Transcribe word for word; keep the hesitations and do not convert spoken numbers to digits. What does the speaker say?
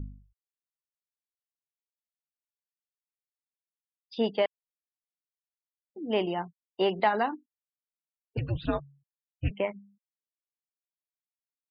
ठीक है, ले लिया, एक डाला, दूसरा, ठीक है,